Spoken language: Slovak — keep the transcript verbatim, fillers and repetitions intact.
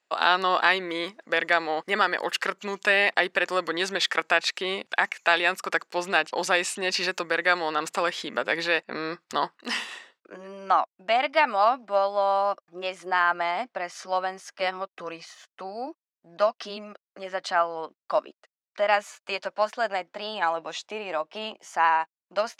Áno, aj my, Bergamo, nemáme odškrtnuté, aj preto, lebo nie sme škrtačky. Ak Taliansko, tak poznať ozajstne, čiže to Bergamo nám stále chýba, takže mm, no... No, Bergamo bolo neznáme pre slovenského turistu, dokým nezačal COVID. Teraz tieto posledné tri alebo štyri roky sa dosť